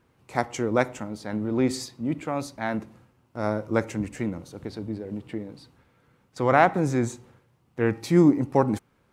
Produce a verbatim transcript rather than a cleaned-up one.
capture electrons and release neutrons and uh, electron neutrinos. Okay, so these are neutrinos. So what happens is there are two important